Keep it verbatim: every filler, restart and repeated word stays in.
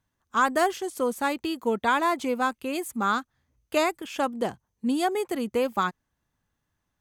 આદર્શ સોસાયટી ગોટાળા જેવા કેસમાં કેગ શબ્દ નિયમિત રીતે વાંચ